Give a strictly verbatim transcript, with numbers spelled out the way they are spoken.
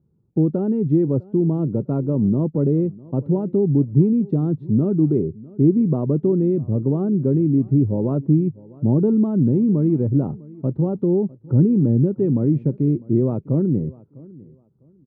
પોતાને જે વસ્તુમાં ગતાગમ ન પડે અથવા તો બુદ્ધિની ચાંચ ન ડૂબે એવી બાબતોને ભગવાન ગણી લીધી હોવાથી મોડલમાં નહીં મળી રહેલા અથવા તો ઘણી મહેનતે મળી શકે એવા કણને